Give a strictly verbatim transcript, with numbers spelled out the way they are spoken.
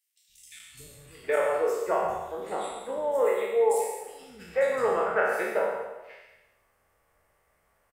내려가서 야 정찬 너 이거 깨물로만 하면 안 된다.